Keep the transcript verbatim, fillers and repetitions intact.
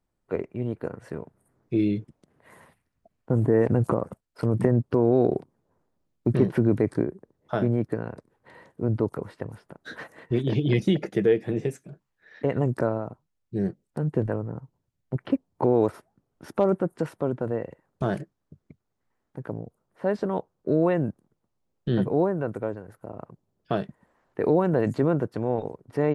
がユニークなんですよ。えー、なんで、なんか、その伝統をうん。受け継ぐべく、はい。ユニークな運動会をしてました。ユ、ユユニークってどういう感じですか？え、なんか、うん。なんて言うんだろうな。もう結構ス、スパルタっちゃスパルタで、はい。なんかもう、最初の応援、なんかうん。応援団とかあるじゃないですか。はい。で、応援団で自分たちも全